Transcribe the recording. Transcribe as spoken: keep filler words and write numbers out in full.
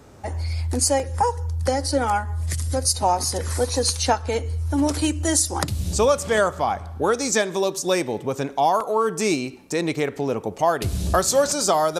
and say, oh, that's an R. Let's toss it. Let's just chuck it, and we'll keep this one. So let's verify. Were these envelopes labeled with an R or a D to indicate a political party? Our sources are the